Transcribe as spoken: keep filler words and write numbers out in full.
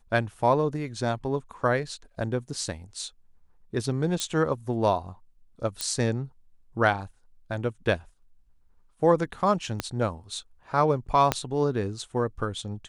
and follow the example of Christ and of the saints, is a minister of the law, of sin, wrath, and of death. For the conscience knows how impossible it is for a person